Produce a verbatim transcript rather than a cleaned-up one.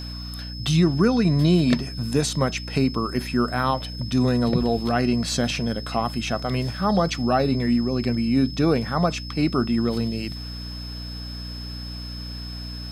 Do you really need this much paper if you're out doing a little writing session at a coffee shop? I mean, how much writing are you really going to be doing? How much paper do you really need?